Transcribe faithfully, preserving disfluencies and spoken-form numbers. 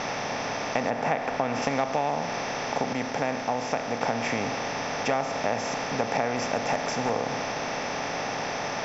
An attack on Singapore could be planned outside the country, just as the Paris attacks were.